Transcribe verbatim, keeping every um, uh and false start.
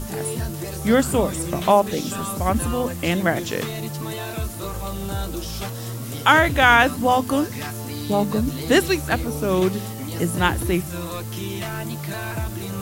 your source for all things responsible and ratchet. All right, guys, welcome. Welcome. This week's episode is not safe.